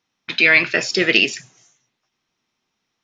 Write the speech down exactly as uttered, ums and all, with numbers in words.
during festivities.